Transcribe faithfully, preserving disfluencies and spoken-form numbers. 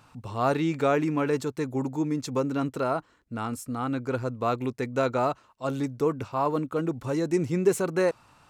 ಭಾರೀ ಗಾಳಿ ಮಳೆ ಜೊತೆ ಗುಡ್ಗು ಮಿಂಚ್ ಬಂದ್ ನಂತ್ರ ನಾನ್ ಸ್ನಾನಗೃಹದ್ ಬಾಗ್ಲು ತೆಗ್ದಾಗ ಅಲ್ಲಿದ್ ದೊಡ್ಡ್ ಹಾವನ್ ಕಂಡ್ ಭಯದಿಂದ್ ಹಿಂದೆ ಸರ್ದೆ.